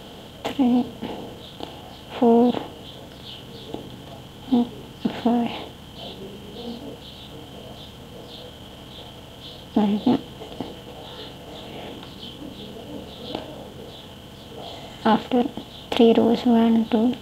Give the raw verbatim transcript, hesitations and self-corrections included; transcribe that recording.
three, four, five, seven, after three rows, one, two,